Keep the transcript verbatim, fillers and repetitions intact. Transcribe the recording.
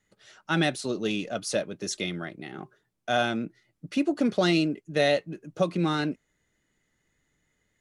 I'm absolutely upset with this game right now. Um, people complain that Pokemon